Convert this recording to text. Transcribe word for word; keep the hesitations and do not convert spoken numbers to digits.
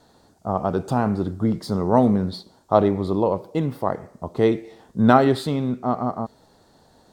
uh, at the times of the Greeks and the Romans, how there was a lot of infighting. Okay, now you're seeing uh, uh, uh,